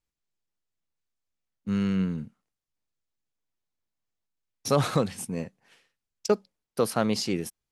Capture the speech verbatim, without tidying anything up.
うん。そうですね。ちょっと寂しいです。